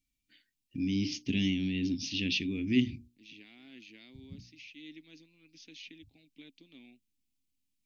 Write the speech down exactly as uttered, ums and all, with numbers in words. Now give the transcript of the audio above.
É meio estranho mesmo. Você já chegou a ver? Já, já eu assisti ele, mas eu não lembro se eu assisti ele completo, não.